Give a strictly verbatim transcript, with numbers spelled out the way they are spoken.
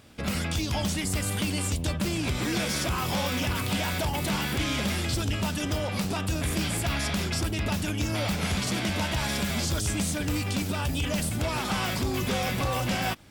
qui ronge les esprits, les utopies. Le charognard qui attend un pli. Je n'ai pas de nom, pas de visage. Je n'ai pas de lieu, je n'ai pas d'âge. Je suis celui qui bannit l'espoir. Un coup de bonheur.